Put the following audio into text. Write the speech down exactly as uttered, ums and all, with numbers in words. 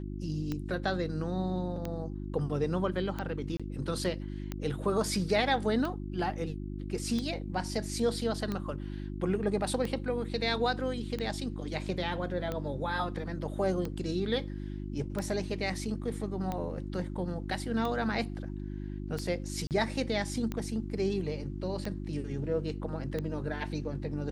y trata de no como de no volverlos a repetir. Entonces el juego, si ya era bueno, la, el que sigue va a ser sí o sí va a ser mejor. Por lo, lo que pasó por ejemplo con G T A cuatro y G T A cinco. Ya G T A cuatro era como wow, tremendo juego, increíble, y después sale G T A cinco y fue como, esto es como casi una obra maestra. Entonces, si ya G T A cinco es increíble en todo sentido, yo creo que es como en términos gráficos, en términos de